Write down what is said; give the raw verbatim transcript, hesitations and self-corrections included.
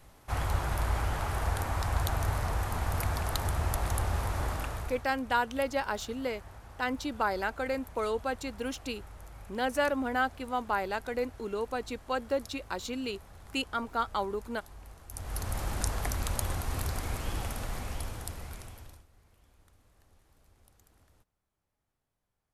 क्रिकेटान दादले जे आशिल्ले तांची बायलां कडेन पळोवपाची दृश्टी, नजर म्हणा किंवा बायलां कडेन उलोवपाची पद्दत जी आशिल्ली ती आमकां आवडूंक ना.